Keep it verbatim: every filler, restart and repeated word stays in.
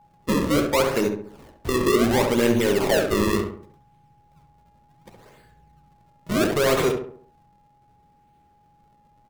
Good question. There's nothing in here to help you.